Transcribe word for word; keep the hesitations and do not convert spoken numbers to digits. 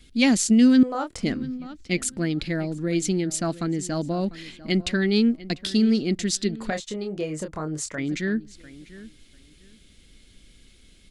Yes, knew and loved him, exclaimed Harold, raising himself on his elbow and turning a keenly interested, questioning gaze upon the stranger.